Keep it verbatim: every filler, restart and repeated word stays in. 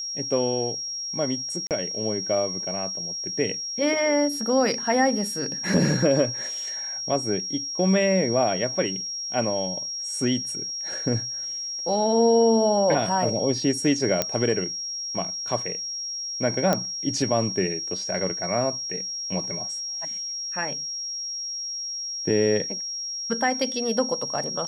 えっと、まあ、みっつくらい思い浮かぶかなと思ってて、えー、すごい。早いです。まずいっこめは、やっぱり、あの、スイーツおー、が、あの、はい。美味しいスイーツが食べれる、まあ、カフェなんかが一番手として上がるかなって思ってます。はい。はい。で、え、具体的にどことかありま